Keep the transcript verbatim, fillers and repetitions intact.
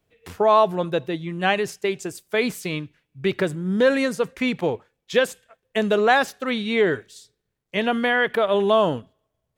problem that the United States is facing because millions of people, just in the last three years, in America alone,